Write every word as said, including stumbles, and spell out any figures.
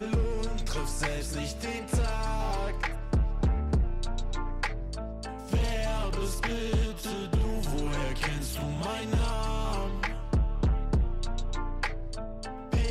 und triff selbst nicht den Tag. Wer bist bitte du, woher kennst du meinen Namen?